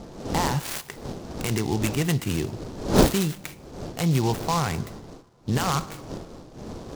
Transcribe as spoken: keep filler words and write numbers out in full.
Ask, and it will be given to you. Seek, and you will find. Knock,